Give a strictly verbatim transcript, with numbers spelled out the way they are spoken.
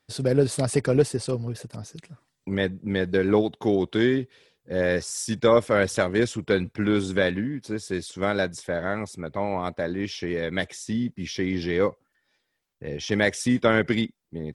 Ben là, dans ces cas-là, c'est ça, moi, c'est en site. Là. Mais, mais de l'autre côté, euh, si tu offres un service où tu as une plus-value, tu sais, c'est souvent la différence, mettons, entre aller chez Maxi et chez I G A. Euh, chez Maxi, tu as un prix. Mais